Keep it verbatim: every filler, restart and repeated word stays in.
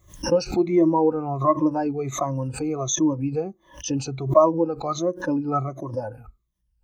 No es podia moure en el rocle d'aigua i fang on feia la seua vida sense topar alguna cosa que li la recordara.